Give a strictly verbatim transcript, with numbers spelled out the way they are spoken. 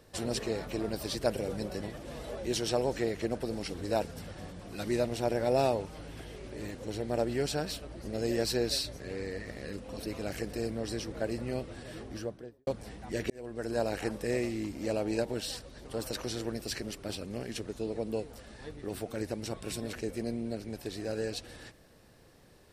Personas que, que lo necesitan realmente, ¿no? Y eso es algo que, que no podemos olvidar. La vida nos ha regalado eh, cosas maravillosas. Una de ellas es eh, el, que la gente nos dé su cariño y su aprecio, y hay que devolverle a la gente y, y a la vida pues todas estas cosas bonitas que nos pasan, ¿no? Y sobre todo cuando lo focalizamos a personas que tienen unas necesidades